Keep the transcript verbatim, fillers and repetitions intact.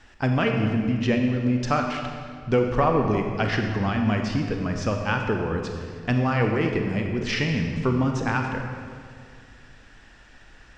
I might even be genuinely touched, though probably I should grind my teeth at myself afterwards and lie awake at night with shame for months after.